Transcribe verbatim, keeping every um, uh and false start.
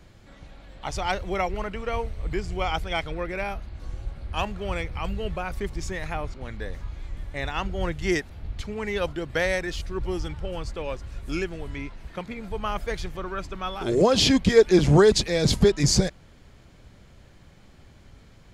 I so I, what I want to do though, this is where I think I can work it out. I'm going to I'm going to buy fifty cent house one day, and I'm going to get twenty of the baddest strippers and porn stars living with me, competing for my affection for the rest of my life. Once you get as rich as fifty cent.